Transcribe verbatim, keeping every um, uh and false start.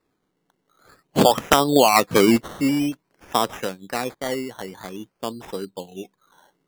學生話佢知發祥街西係喺深水埗